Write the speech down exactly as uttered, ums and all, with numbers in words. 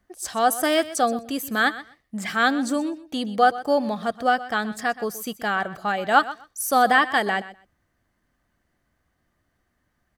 छ सय चौँतिसमा, झाङझुङ तिब्बतको महत्त्वाकाङ्क्षाको सिकार भएर सदाका लागि